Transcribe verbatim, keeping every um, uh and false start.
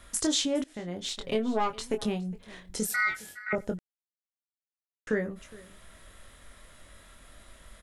Just as she had finished, in walked the king to see what the true.